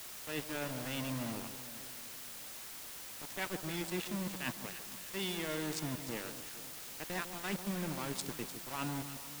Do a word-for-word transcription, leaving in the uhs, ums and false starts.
pleasure, meaning and life. I'll chat with musicians and athletes, C E Os and parents about making the most of this one